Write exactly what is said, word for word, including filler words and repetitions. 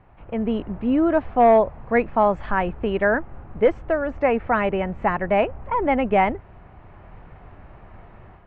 in the beautiful Great Falls High Theater this Thursday, Friday, and Saturday, and then again